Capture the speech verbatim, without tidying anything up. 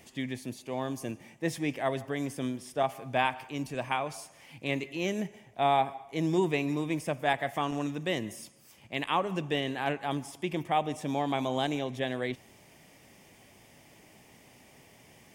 due to some storms. And this week I was bringing some stuff back into the house. And in uh, in moving, moving stuff back, I found one of the bins. And out of the bin, I, I'm speaking probably to more of my millennial generation.